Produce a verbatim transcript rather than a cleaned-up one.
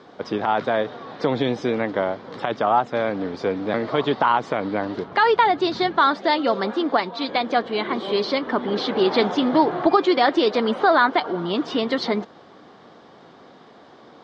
其他在重训室那个踩脚踏车的女生，这样会去搭讪这样子。高医大的健身房虽然有门禁管制，但教职员和学生可凭识别证进入。不过据了解，这名色狼在五年前就曾